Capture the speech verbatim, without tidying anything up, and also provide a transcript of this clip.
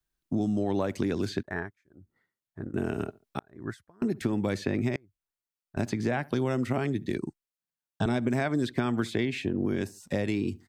will more likely elicit action. And uh, I responded to him by saying, hey, that's exactly what I'm trying to do. And I've been having this conversation with Eddie